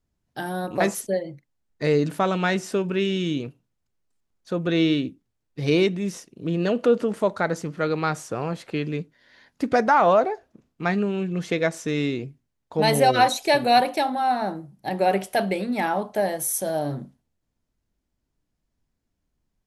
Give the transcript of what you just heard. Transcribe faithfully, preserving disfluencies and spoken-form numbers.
Ah, pode Mas ser. é, ele fala mais sobre, sobre redes e não tanto focado assim em programação. Acho que ele, tipo, é da hora, mas não, não chega a ser Mas eu como. acho que agora que é uma, agora que tá bem alta essa